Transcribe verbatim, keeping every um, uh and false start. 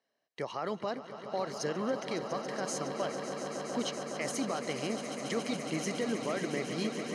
त्योहारों पर और ज़रूरत के वक्त का संपर्क कुछ ऐसी बातें हैं जो कि डिजिटल वर्ल्ड में भी